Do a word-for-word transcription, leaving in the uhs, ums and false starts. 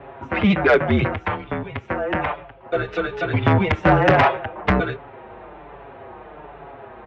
Beat that beat. Turn it, turn it, turn it. You inside out. Turn it.